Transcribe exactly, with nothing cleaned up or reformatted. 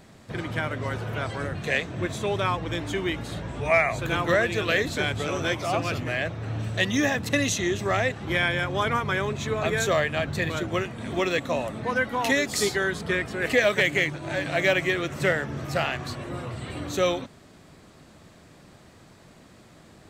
Going to be categorized as Fat Burner. Okay. Which sold out within two weeks. Wow. So congratulations, now brother. So Thank you awesome, so much, man. And you have tennis shoes, right? Yeah, yeah. Well, I don't have my own shoe out I'm yet. I'm sorry, not tennis shoes. What, what are they called? Well, they're called kicks? Sneakers, kicks. Right? Okay, okay, kicks. I, I got to get with the term times. So